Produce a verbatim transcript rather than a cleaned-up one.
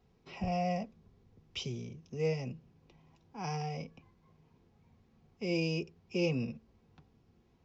happy then I am